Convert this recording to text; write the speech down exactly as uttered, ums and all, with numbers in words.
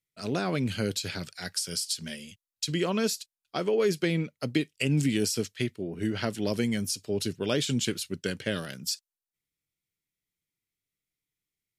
allowing her to have access to me. To be honest, I've always been a bit envious of people who have loving and supportive relationships with their parents.